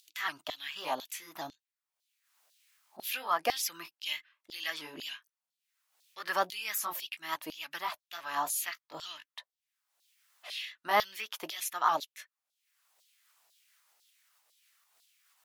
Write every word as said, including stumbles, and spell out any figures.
i tankarna hela tiden. Hon frågar så mycket, lilla Julia. Och det var det som fick mig att vilja berätta vad jag har sett och hört. Men viktigast av allt,